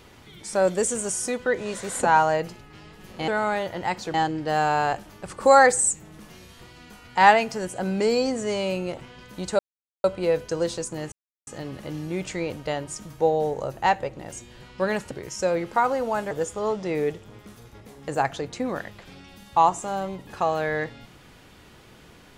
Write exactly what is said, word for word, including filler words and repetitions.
So this is a super easy salad. And throw in an extra, and uh, of course, adding to this amazing utopia of deliciousness and, and nutrient-dense bowl of epicness, we're gonna through. So you're probably wondering, this little dude is actually turmeric. Awesome color.